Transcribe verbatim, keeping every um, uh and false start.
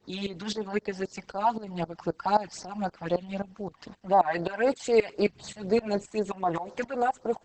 І дуже велике зацікавлення викликають саме акварельні роботи. Да, і, до речі, і сюди на ці замальовки до нас приходять